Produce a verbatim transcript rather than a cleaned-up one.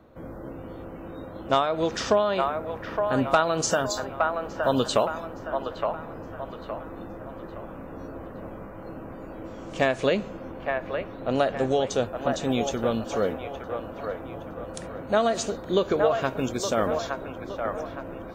Now I will try, I will try and balance out and balance on the top, on the top, on the top, on the top. Carefully, carefully, and let the water continue to run through. Now let's look at what happens with Ceremis.